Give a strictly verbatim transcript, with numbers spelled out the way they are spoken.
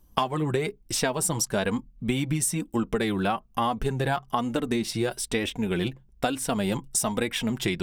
അവളുടെ ശവസംസ്കാരം ബിബിസി ഉൾപ്പെടെയുള്ള ആഭ്യന്തര, അന്തർദേശീയ സ്റ്റേഷനുകളിൽ തത്സമയം സംപ്രേഷണം ചെയ്തു.